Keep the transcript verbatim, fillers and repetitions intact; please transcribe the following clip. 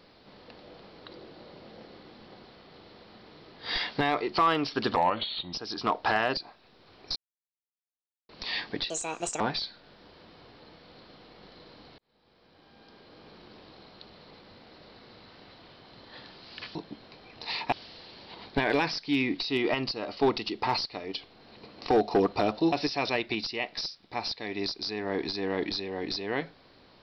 Now it finds the device and says it's not paired, which is uh, this device. Now it'll ask you to enter a four digit passcode, four chord purple. As this has A P T X, the passcode is zero zero zero zero.